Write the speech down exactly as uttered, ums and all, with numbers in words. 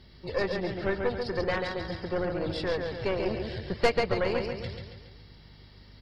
urgent improvements to the National Disability Insurance Scheme. The sector believes